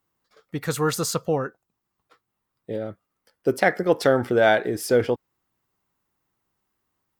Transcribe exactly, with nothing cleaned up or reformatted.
Because where's the support? Yeah. The technical term for that is social.